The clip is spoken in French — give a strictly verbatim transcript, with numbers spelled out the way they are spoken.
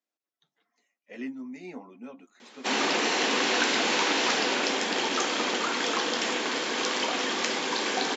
Elle est nommée en l'honneur de Christophe Colomb.